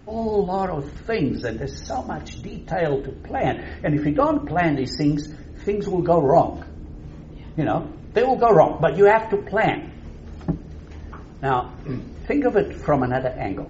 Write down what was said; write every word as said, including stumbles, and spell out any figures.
whole lot of things, and there's so much detail to plan. And if you don't plan these things, things will go wrong. You know, they will go wrong, but you have to plan. Now, think of it from another angle.